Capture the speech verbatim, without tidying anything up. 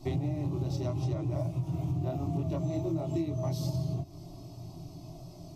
Ini udah siap siaga dan untuk capnya itu nanti pas